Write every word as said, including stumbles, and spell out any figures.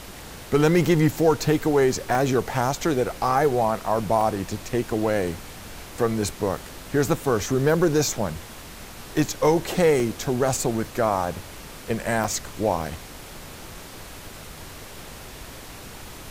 But let me give you four takeaways as your pastor that I want our body to take away from this book. Here's the first. Remember this one. It's okay to wrestle with God and ask why.